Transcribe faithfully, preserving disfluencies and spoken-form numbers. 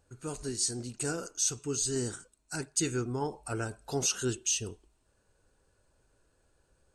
La plupart des syndicats s'opposèrent activement à la conscription.